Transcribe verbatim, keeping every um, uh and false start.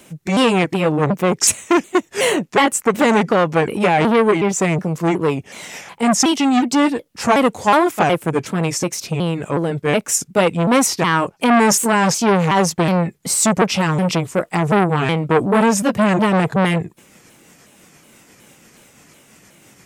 being at the Olympics. That's the pinnacle, but yeah, I hear what you're saying completely. And Se-Jin, you did try to qualify for the twenty sixteen Olympics, but you missed out. And this last year has been super challenging for everyone. But what has the pandemic meant?